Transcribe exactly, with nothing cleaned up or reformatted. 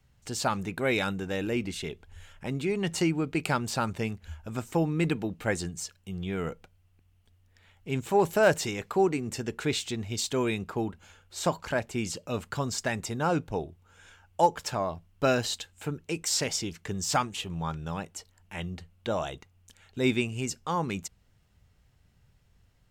to some degree under their leadership, and unity would become something of a formidable presence in Europe. In four thirty, according to the Christian historian called Socrates of Constantinople, Oktar burst from excessive consumption one night and died, leaving his army